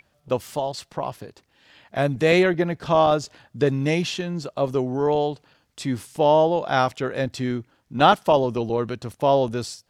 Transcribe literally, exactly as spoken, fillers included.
the false prophet. And they are going to cause the nations of the world to follow after and to not follow the Lord, but to follow this